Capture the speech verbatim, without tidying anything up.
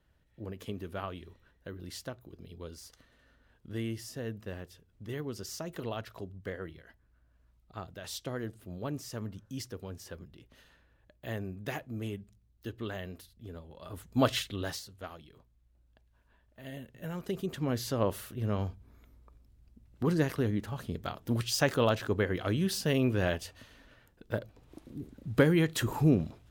when it came to value that really stuck with me was they said that there was a psychological barrier uh, that started from one seventy east of one seventy, and that made the land, you know, of much less value. And, and I'm thinking to myself, you know, what exactly are you talking about? Which psychological barrier? Are you saying that, that barrier to whom?